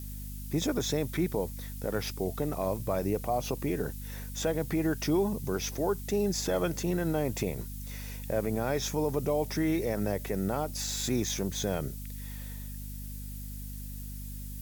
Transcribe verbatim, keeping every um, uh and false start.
These are the same people that are spoken of by the Apostle Peter. Second Peter two, verse fourteen, seventeen, and nineteen. Having eyes full of adultery, and that cannot cease from sin.